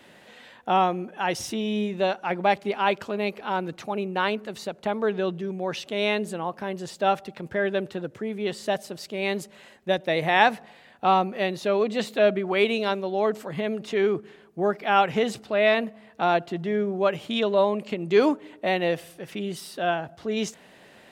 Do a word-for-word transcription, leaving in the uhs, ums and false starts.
Um, I see the, I go back to the eye clinic on the twenty-ninth of September. They'll do more scans and all kinds of stuff to compare them to the previous sets of scans that they have. Um, and so we'll just uh, be waiting on the Lord for Him to work out His plan uh, to do what He alone can do. And if, if He's uh, pleased,